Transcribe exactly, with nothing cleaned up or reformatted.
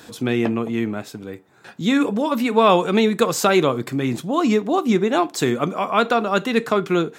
It's me and not you massively. You, what have you? Well, I mean, we've got to say, like with comedians, what are you? What have you been up to? I, I, I done. I did a couple of